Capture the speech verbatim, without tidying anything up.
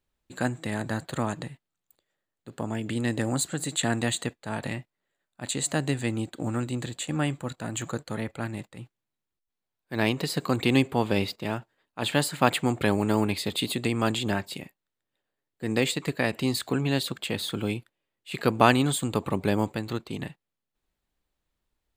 Cantea a dat roade. După mai bine de unsprezece ani de așteptare, acesta a devenit unul dintre cei mai importanti jucători ai planetei. Înainte să continui povestea, aș vrea să facem împreună un exercițiu de imaginație. Gândește-te că ai atins culmile succesului și că banii nu sunt o problemă pentru tine.